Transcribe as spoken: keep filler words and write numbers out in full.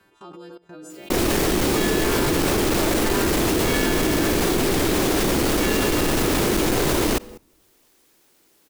Public posting.